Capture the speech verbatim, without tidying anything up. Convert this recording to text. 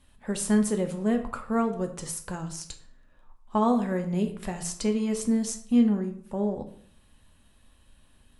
Her sensitive lip curled with disgust, all her innate fastidiousness in revolt.